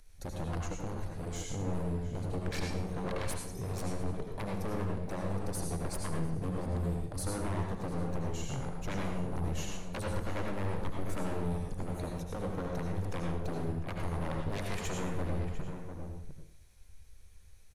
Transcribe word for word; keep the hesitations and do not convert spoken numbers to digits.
tanulásokat, és megtartósodnak azt érzem, hogy amit előttem, ott teszem ezt megvenni a szolgálatokat előttem is, a családomban is. Azoknak a legelőtt megfelelni, amiket örököltem, mit tanultam, akár a lelkes családban is.